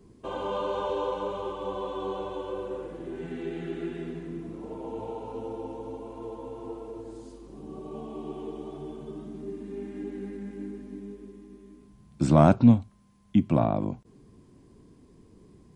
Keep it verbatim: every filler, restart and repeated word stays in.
Zlatno i plavo.